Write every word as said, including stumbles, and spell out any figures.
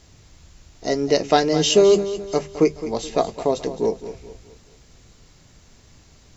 and that financial earthquake was felt across the globe.